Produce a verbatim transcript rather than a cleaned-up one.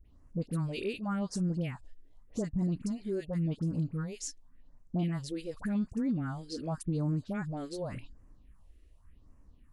It's only eight miles from the gap, said Pennington, who had been making inquiries, and as we have come three miles, it must be only five miles away.